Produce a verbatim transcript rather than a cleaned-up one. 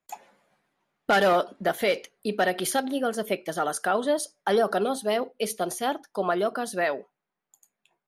Però, de fet, i per a qui sap lligar els efectes a les causes, allò que no es veu és tan cert com allò que es veu.